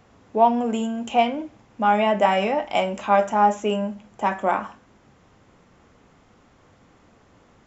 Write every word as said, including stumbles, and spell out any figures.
Wong Lin Ken Maria Dyer and Kartar Singh Thakral